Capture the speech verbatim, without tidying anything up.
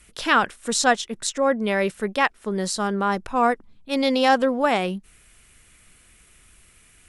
account for such extraordinary forgetfulness on my part in any other way.